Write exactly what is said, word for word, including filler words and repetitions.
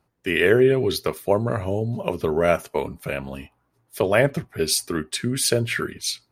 The area was the former home of the Rathbone family, philanthropists through two centuries.